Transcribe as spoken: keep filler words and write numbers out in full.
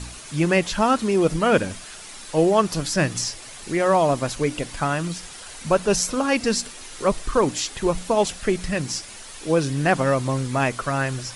You may charge me with murder, or want of sense. We are all of us weak at times, but the slightest approach to a false pretense was never among my crimes.